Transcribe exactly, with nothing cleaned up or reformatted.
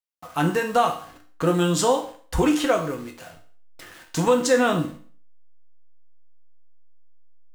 안 된다 그러면서 돌이키라 그럽니다. 두 번째는